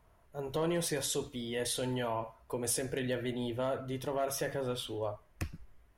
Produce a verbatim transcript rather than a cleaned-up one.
Antonio si assopì e sognò, come sempre gli avveniva, di trovarsi a casa sua.